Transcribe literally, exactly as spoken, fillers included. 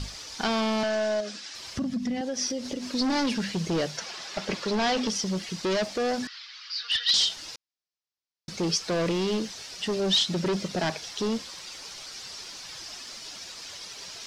А, първо трябва да се припознаеш в идеята. А припознавайки се в идеята, слушаш те истории, чуваш добрите практики